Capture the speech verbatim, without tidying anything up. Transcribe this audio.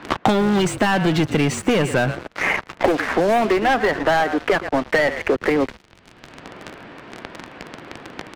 com um estado de tristeza? Confundem. Na verdade, o que acontece, que eu tenho